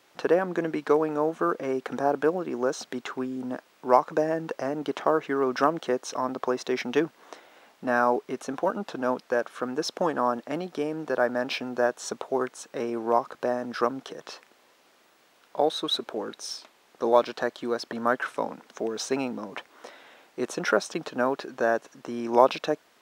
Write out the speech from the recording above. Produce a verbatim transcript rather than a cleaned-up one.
Today I'm going to be going over a compatibility list between Rock Band and Guitar Hero drum kits on the PlayStation two. Now, it's important to note that from this point on, any game that I mention that supports a Rock Band drum kit also supports the Logitech U S B microphone for singing mode. It's interesting to note that the Logitech